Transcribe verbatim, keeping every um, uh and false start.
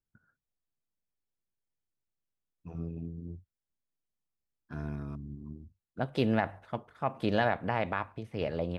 อืมอ่าแล้วกินแบบชอบชอบกินแล้วแบบได้บัฟพิเศษอะไรอย่างงี้